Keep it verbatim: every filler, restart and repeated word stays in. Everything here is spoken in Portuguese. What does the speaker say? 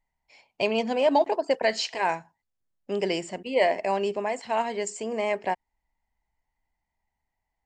Eminem também é bom pra você praticar inglês, sabia? É um nível mais hard, assim, né, pra